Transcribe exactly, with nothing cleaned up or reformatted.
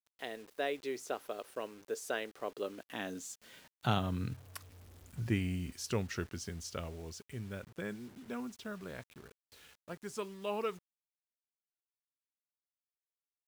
and they do suffer from the same problem as um, the stormtroopers in Star Wars, in that then no one's terribly accurate. Like, there's a lot of